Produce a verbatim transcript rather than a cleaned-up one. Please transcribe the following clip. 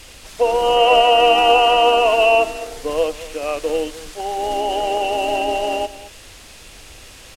Ah, the shadows fall.